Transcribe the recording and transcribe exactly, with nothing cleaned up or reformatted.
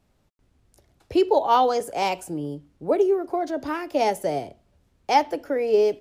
People always ask me, where do you record your podcast at? At the crib,